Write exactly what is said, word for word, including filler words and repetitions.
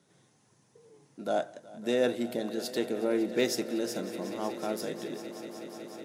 That there he can just take a very basic lesson from how cars are doing.